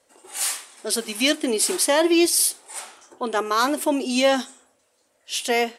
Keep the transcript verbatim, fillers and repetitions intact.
Also die Wirtin ist im Service und ein Mann von ihr steht